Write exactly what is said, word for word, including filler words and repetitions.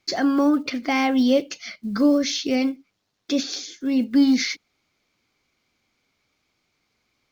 a multivariate Gaussian distribution.